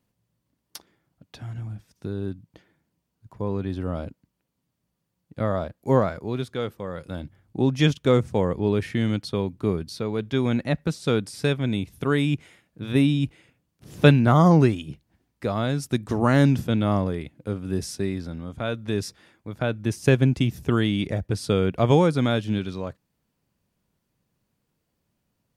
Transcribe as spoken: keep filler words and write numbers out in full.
I don't know if the, the quality's right. All right, all right, we'll just go for it then. We'll just go for it. We'll assume it's all good. So we're doing episode seventy-three, the finale, guys, the grand finale of this season. We've had this, we've had this seventy-three episode. I've always imagined it as like